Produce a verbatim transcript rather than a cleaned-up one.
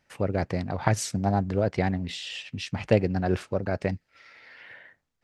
وارجع تاني، او حاسس ان انا دلوقتي يعني مش مش محتاج ان انا الف وارجع تاني.